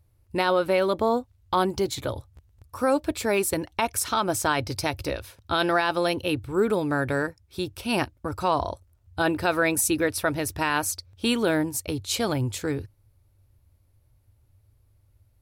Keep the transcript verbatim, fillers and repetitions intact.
Now available on digital. Crowe portrays an ex-homicide detective unraveling a brutal murder he can't recall. Uncovering secrets from his past, he learns a chilling truth.